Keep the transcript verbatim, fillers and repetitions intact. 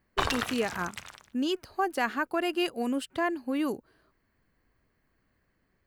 ᱠᱩᱥᱤᱭᱟᱜᱼᱟ ᱾ ᱱᱤᱛ ᱦᱚᱸ ᱡᱟᱦᱟᱸ ᱠᱚᱨᱮ ᱜᱮ ᱚᱱᱩᱥᱴᱷᱟᱱ ᱦᱩᱭᱩᱜ